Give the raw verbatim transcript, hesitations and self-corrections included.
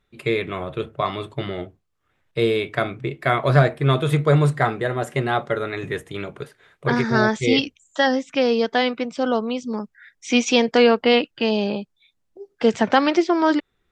que nosotros podamos como eh, cambi- ca- o sea, que nosotros sí podemos cambiar más que nada, perdón, el destino, pues, porque como Ajá, que, sí, sabes que yo también pienso lo mismo. Sí, siento yo que, que, que exactamente somos libres